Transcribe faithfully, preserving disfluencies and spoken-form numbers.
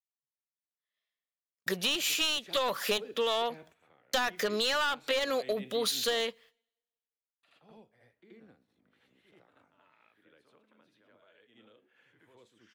Když jí to chytlo, tak měla pěnu u pusy